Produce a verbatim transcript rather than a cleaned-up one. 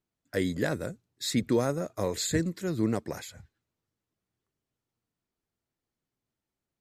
Aïllada, situada al centre d'una plaça.